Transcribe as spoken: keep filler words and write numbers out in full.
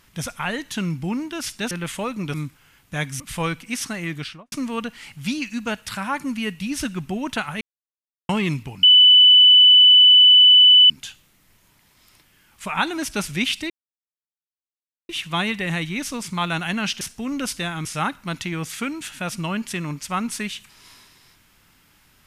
des alten Bundes, des folgenden Volk Israel geschlossen wurde, wie übertragen wir diese Gebote eigentlich in den neuen Bund? Vor allem ist das wichtig, weil der Herr Jesus mal an einer Stelle des Bundes, der sagt, Matthäus fünf, Vers neunzehn und zwanzig,